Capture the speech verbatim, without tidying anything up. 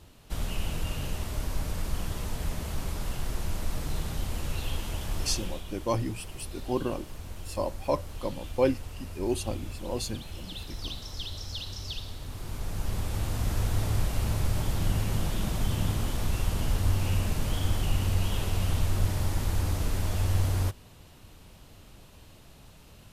Väiksemate kahjustuste korral saab hakkama palkide osalise asendamisega.